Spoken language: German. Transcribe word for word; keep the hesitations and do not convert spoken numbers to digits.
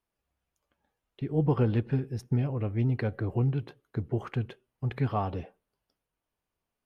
Die obere Lippe ist mehr oder weniger gerundet, gebuchtet und gerade.